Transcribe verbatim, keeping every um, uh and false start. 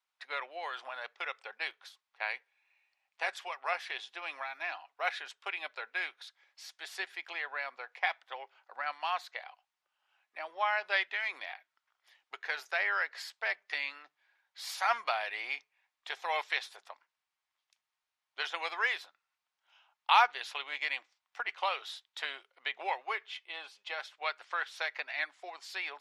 to go to war is when they put up their dukes, okay? That's what Russia is doing right now. Russia is putting up their dukes specifically around their capital, around Moscow. Now, why are they doing that? Because they are expecting somebody to throw a fist at them. There's no other reason. Obviously, we're getting pretty close to a big war, which is just what the first, second, and fourth SEALs